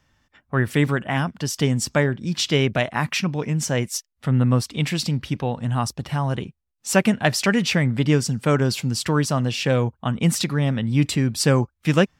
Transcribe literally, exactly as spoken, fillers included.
or your favorite app to stay inspired each day by actionable insights from the most interesting people in hospitality. Second, I've started sharing videos and photos from the stories on this show on Instagram and YouTube, so if you'd like